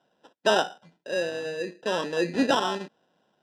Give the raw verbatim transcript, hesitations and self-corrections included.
da eh, con gigante